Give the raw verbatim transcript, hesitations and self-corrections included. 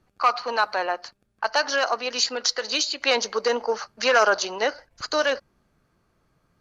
kotły na pelet. A także objęliśmy czterdzieści pięć budynków wielorodzinnych, w których